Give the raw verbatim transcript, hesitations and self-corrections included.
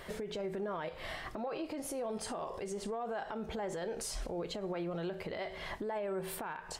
the fridge overnight. And what you can see on top is this rather unpleasant, or whichever way you want to look at it, layer of fat.